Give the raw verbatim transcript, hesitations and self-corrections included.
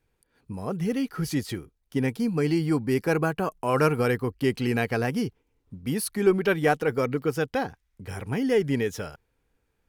म धेरै खुसी छु किनकि मैले यो बेकरबाट अर्डर गरेको केक लिनाका लागि बिस किलोमिटर यात्रा गर्नुको सट्टा घरमै ल्याइदिनेछ।